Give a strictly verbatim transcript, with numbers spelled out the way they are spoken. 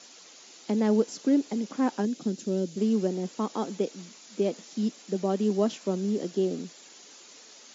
And I would scream and cry uncontrollably when I found out that, that he, the body was from me again.